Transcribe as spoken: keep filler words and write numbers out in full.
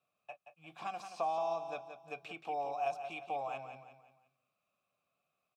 you kind of saw the, the people as people, and